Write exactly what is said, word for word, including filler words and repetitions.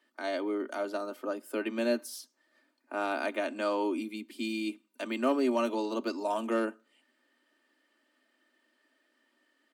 I we were, I was on there for like thirty minutes. Uh, I got no E V P. I mean, normally you want to go a little bit longer.